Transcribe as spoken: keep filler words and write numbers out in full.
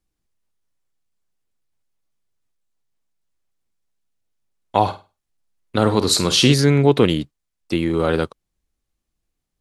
あ、なるほど。そのシーズンごとにっていうあれだか